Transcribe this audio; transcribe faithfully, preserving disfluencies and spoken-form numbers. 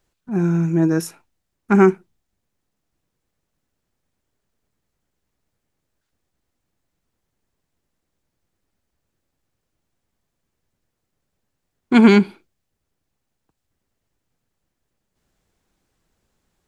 Ah, meu Deus. Aham. Uhum.